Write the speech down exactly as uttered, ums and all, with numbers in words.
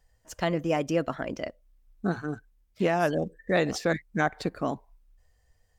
It's kind of the idea behind it. Uh-huh. Yeah, that's great. It's very practical.